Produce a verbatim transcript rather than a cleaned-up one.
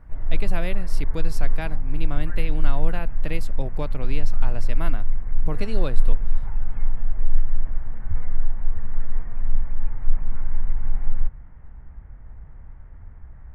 Hay que saber si puedes sacar mínimamente una hora, tres o cuatro días a la semana. ¿Por qué digo esto?